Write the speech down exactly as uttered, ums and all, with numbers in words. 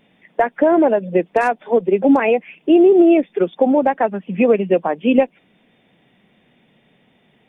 da Câmara dos Deputados, Rodrigo Maia, e ministros, como o da Casa Civil, Eliseu Padilha,